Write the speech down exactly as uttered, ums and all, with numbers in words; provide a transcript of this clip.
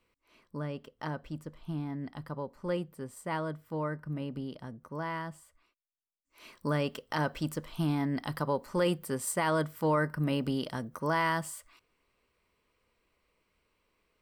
like a pizza pan, a couple plates, a salad fork, maybe a glass. Like a pizza pan, a couple plates, a salad fork, maybe a glass.